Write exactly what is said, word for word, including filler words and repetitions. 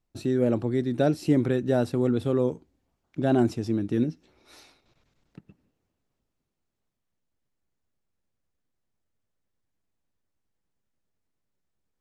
si duela un poquito y tal, siempre ya se vuelve solo ganancia, ¿sí me entiendes?